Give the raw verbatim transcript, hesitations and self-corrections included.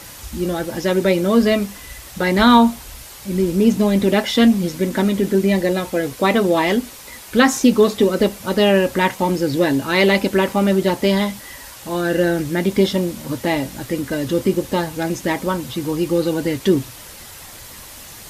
you know, as everybody knows him by now, he needs no introduction. He's been coming to Dil Diyan Gallan for quite a while. Plus he goes to other other platforms as well. I L I के platform में भी जाते हैं और meditation होता है. I think uh, Jyoti Gupta runs that one. She go he goes over there too.